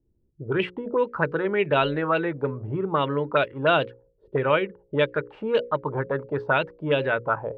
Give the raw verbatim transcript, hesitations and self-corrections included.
दृष्टि को खतरे में डालने वाले गंभीर मामलों का इलाज स्टेरॉयड या कक्षीय अपघटन के साथ किया जाता है।